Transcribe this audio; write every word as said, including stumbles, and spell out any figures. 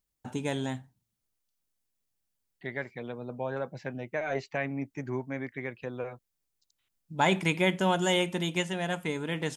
बात ही कर लें। क्रिकेट खेल रहे हो मतलब बहुत ज्यादा पसंद है क्या? इस टाइम इतनी धूप में भी क्रिकेट खेल रहे हो? भाई क्रिकेट तो मतलब एक तरीके से मेरा फेवरेट